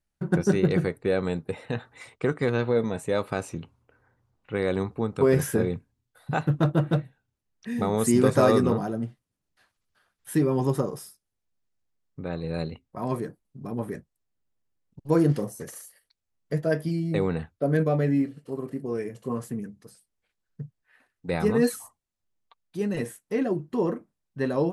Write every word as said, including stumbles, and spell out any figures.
Pues sí, efectivamente. Creo que esa fue demasiado fácil. Regalé un punto, Puede pero está ser. bien. Vamos Sí, me dos a estaba dos, yendo ¿no? mal a mí. Sí, vamos dos a dos. Dale, dale. Vamos bien, vamos bien. Voy entonces. Esta De aquí una. también va a medir otro tipo de conocimientos. ¿Quién Veamos. es, quién es el autor de la obra